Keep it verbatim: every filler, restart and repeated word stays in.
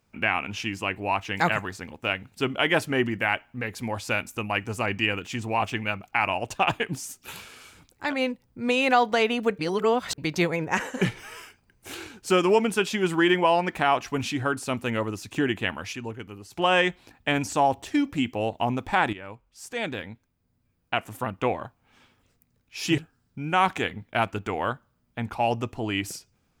down, and she's like watching okay. every single thing. So I guess maybe that makes more sense than like this idea that she's watching them at all times. I mean, me, an old lady, would be a little be doing that. So the woman said she was reading while on the couch when she heard something over the security camera. She looked at the display and saw two people on the patio standing at the front door. She knocking at the door and called the police